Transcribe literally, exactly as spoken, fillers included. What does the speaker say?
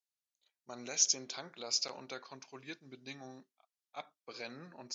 Man lässt den Tanklaster unter kontrollierten Bedingungen abbrennen und